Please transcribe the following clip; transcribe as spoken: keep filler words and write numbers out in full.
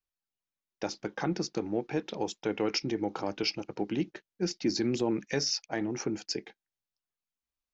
Das bekannteste Moped aus der Deutschen Demokratischen Republik ist die Simson S einundfünfzig.